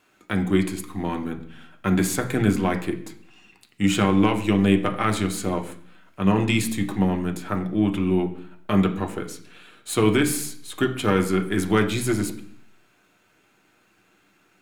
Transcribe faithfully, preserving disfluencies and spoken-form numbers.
and greatest commandment. And the second is like it. You shall love your neighbor as yourself. And on these two commandments hang all the law and the prophets. So this scripture is, a, is where Jesus is